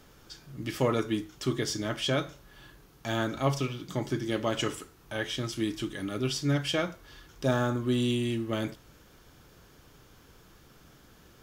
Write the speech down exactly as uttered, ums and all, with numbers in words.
Before that we took a snapshot, and after completing a bunch of actions we took another snapshot. Then we went